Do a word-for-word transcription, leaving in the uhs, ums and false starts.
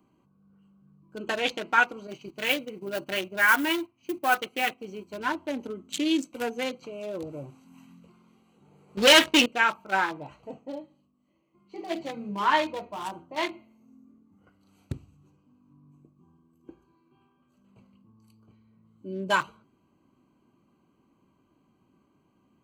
cântărește patruzeci și trei virgulă trei grame și poate fi achiziționat pentru cincisprezece euro. Ieftin ca fraga. Și trecem mai departe. Da.